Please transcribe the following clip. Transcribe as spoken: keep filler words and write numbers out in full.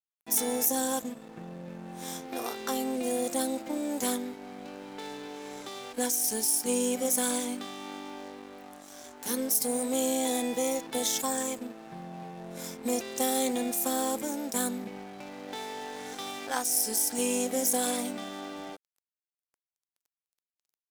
zu sagen, nur ein Gedanken, dann lass es Liebe sein. Kannst du mir ein Bild beschreiben mit deinen Farben, dann lass es Liebe sein.